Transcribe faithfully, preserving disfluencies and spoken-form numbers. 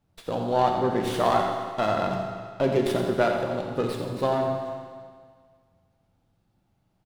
film a lot, where they shot uh, a good chunk of that film, those films on.